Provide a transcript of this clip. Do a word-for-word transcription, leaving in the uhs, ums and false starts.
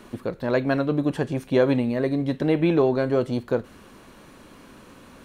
करते हैं। लाइक मैंने तो भी कुछ अचीव किया भी नहीं है, लेकिन जितने भी लोग हैं जो अचीव करते